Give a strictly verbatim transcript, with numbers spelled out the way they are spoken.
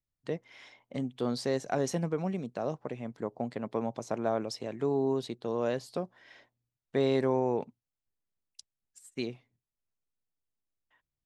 ¿sí? Entonces, a veces nos vemos limitados, por ejemplo, con que no podemos pasar la velocidad de luz y todo esto, pero sí.